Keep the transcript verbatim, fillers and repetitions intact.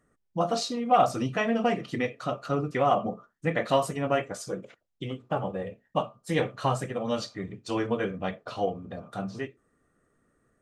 私は、そのにかいめのバイク決めか買うときは、もう前回川崎のバイクがすごい気に入ったので、まあ、次は川崎と同じく上位モデルのバイク買おうみたいな感じで